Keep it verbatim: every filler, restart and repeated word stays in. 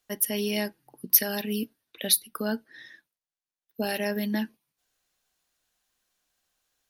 Ebatzaileak, kutsagarri plastikoak, parabenak...